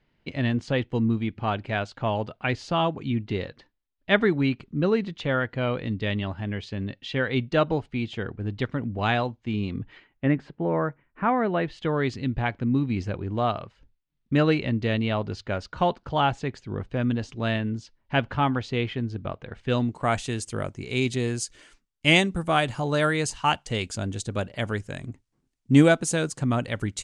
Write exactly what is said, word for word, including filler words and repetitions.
an insightful movie podcast called I Saw What You Did. Every week, Millie DeCherico and Danielle Henderson share a double feature with a different wild theme and explore how our life stories impact the movies that we love. Millie and Danielle discuss cult classics through a feminist lens, have conversations about their film crushes throughout the ages, and provide hilarious hot takes on just about everything. New episodes come out every